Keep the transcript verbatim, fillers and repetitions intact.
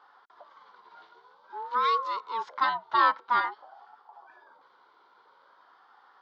Выйди из контакта.